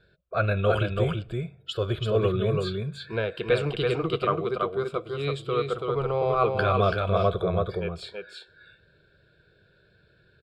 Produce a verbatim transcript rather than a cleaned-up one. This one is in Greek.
ανενόχλητη, στο δείχνει όλο ο Λίντς. Ναι, και παίζουν και καινούργιο τραγούδι, το οποίο θα βγει στο επερχόμενο άλμπομ. Γαμάτο κομμάτι.